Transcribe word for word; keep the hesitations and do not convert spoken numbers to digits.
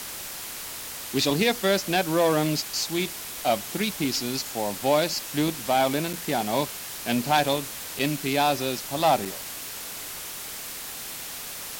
We shall hear first Ned Rorem's suite of three pieces for voice, flute, violin, and piano, entitled In Piazza's Palladio.